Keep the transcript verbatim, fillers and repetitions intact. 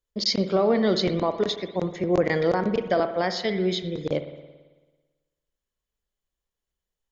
S'inclouen els immobles que configuren l'àmbit de la plaça Lluís Millet.